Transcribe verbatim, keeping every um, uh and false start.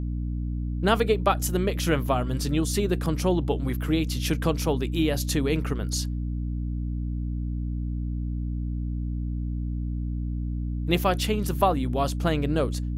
Navigate back to the mixer environment and you'll see the controller button we've created should control the E S two increments. And if I change the value whilst playing a note,